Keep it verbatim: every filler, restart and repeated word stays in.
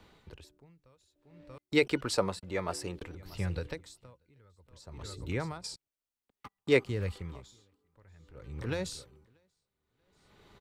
Tres puntos, puntos. Y aquí pulsamos idiomas e introducción de texto. Y luego pulsamos idiomas. Y aquí elegimos, por ejemplo, inglés.